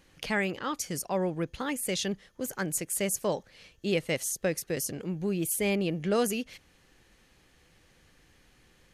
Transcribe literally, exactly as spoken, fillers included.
carrying out his oral reply session was unsuccessful. E F F spokesperson Mbuyiseni Ndlozi